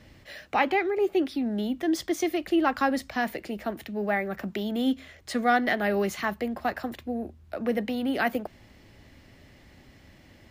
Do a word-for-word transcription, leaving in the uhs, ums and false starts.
But I don't really think you need them specifically. Like, I was perfectly comfortable wearing like a beanie to run, and I always have been quite comfortable with a beanie. I think